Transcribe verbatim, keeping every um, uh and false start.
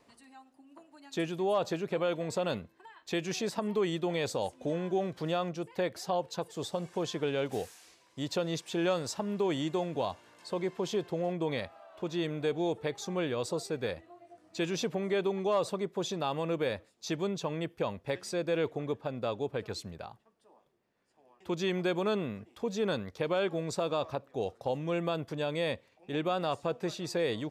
제주도와 제주개발공사는 제주시 삼도 이동에서 공공분양주택 사업 착수 선포식을 열고 이천이십칠 년 삼도 이동과 서귀포시 동홍동에 토지 임대부 백이십육 세대, 제주시 봉계동과 서귀포시 남원읍에 지분 적립형 백 세대를 공급한다고 밝혔습니다. 토지 임대부는 토지는 개발공사가 갖고 건물만 분양해 일반 아파트 시세의